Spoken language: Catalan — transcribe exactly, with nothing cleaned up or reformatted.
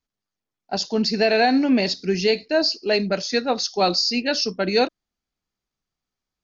Es consideraran només projectes la inversió dels quals siga superior